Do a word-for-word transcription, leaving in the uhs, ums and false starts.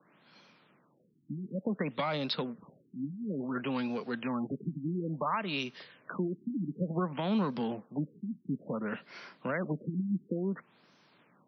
I think they buy into we're doing what we're doing because we embody creativity because we're vulnerable. We teach each other, right? We can use